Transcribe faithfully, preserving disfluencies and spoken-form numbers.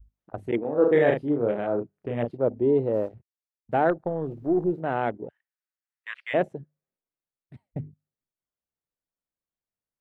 A segunda alternativa, a alternativa B é dar com os burros na água. Acho que é essa?